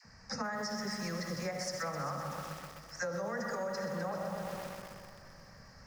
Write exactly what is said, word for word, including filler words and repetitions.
The plants of the field had yet sprung up, for the Lord God had not